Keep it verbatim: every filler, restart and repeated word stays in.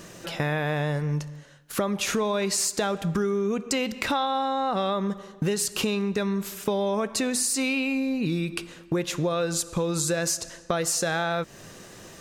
And from Troy stout brood did come this kingdom for to seek, which was possessed by sav